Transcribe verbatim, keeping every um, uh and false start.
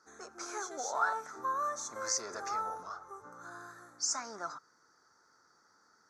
你骗我哎！你不是也在骗我吗？善意的谎